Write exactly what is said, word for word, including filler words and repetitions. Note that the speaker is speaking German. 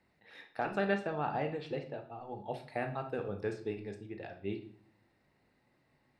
Kann sein, dass der mal eine schlechte Erfahrung off-cam hatte und deswegen es nie wieder erwägt.